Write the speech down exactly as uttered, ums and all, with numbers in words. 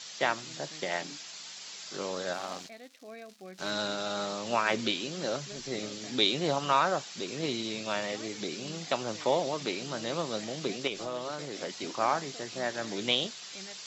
trăm tháp chàm, rồi uh, uh, ngoài biển nữa thì biển thì không nói rồi, biển thì ngoài này thì biển trong thành phố không có biển, mà nếu mà mình muốn biển đẹp hơn á, thì phải chịu khó đi xa xa ra Mũi Né.